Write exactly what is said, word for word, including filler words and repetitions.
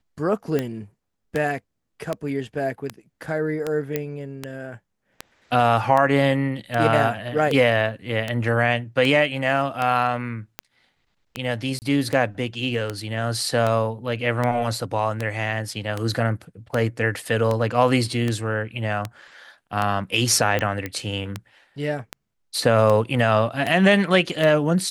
Brooklyn back a couple years back with Kyrie Irving and uh, Uh, Harden, yeah, uh, right. yeah, yeah, and Durant. But yeah, you know, um, you know, these dudes got big egos, you know, so like everyone wants the ball in their hands, you know, who's gonna p- play third fiddle? Like all these dudes were, you know, um, A side on their team. Yeah. So, you know, a- and then like uh once